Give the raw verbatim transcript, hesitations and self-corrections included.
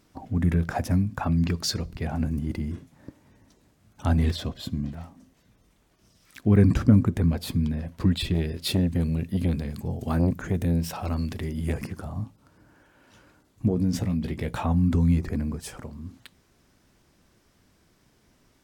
우리를 가장 감격스럽게 하는 일이 아닐 수 없습니다. 오랜 투병 끝에 마침내 불치의 질병을 이겨내고 완쾌된 사람들의 이야기가 모든 사람들에게 감동이 되는 것처럼